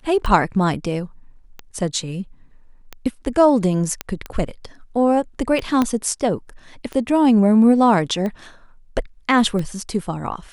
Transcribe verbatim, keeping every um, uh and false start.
"Hay Park might do," said she. "If the Goldings could quit it, or the great house at Stoke, if the drawing-room were larger, but Ashworth is too far off.